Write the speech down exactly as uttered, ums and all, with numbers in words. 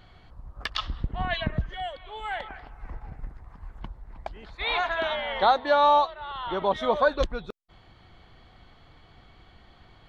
Cambio! Che boh, si va, fai il doppio gioco.